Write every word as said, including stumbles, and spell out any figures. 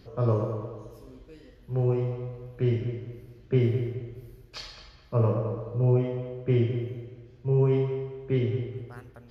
alo mùi pì pì alo mùi pì mùi pì